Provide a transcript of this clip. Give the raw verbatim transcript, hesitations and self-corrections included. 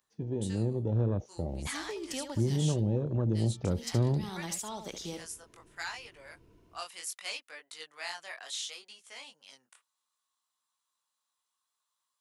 esse veneno da relação. Ele não é uma demonstração I saw that he had... the proprietor of his paper did rather a shady thing in